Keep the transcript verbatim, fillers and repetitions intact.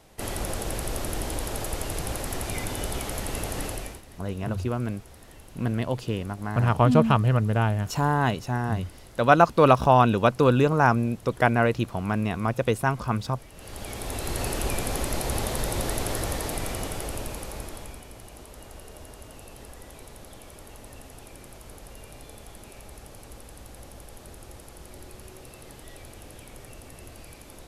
อะไรอย่างเงี้ยเราคิดว่ามันมันไม่โอเคมากๆมันหาความชอบธรรมให้มันไม่ได้ฮะใช่ใช่แต่ว่าตัวละครหรือว่าตัวเรื่องราวตัวการนาร์เรทีฟของมันเนี่ยมักจะไปสร้างความชอบ